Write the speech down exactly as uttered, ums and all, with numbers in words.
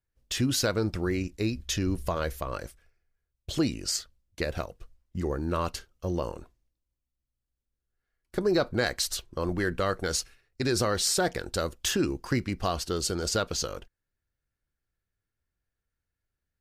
two seven three, eight two five five. Please get help. You are not alone. Coming up next on Weird Darkness, it is our second of two creepypastas in this episode.